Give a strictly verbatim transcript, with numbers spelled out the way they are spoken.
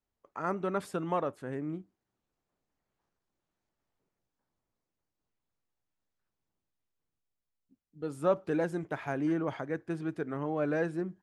عنده نفس المرض، فاهمني؟ بالظبط، لازم تحاليل وحاجات تثبت ان هو لازم